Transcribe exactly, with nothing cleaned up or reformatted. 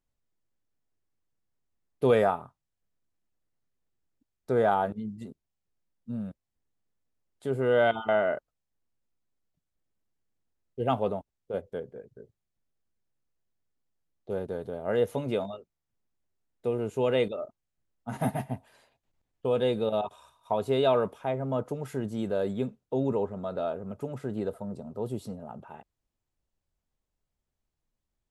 对呀，对呀，你这嗯，就是水上活动，对对对对对对对，而且风景都是说这个，说这个好些要是拍什么中世纪的英欧洲什么的，什么中世纪的风景都去新西兰拍。